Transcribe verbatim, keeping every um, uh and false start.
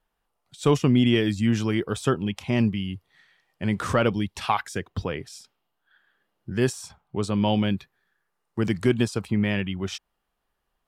social media is usually, or certainly can be, an incredibly toxic place. This was a moment where the goodness of humanity was